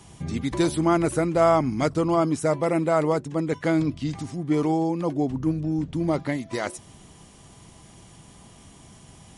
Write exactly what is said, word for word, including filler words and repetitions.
dibite sumana sanda matano a misa baranda alwati banda kan kiti fu bero na gobu dumbu tuma kan ite asi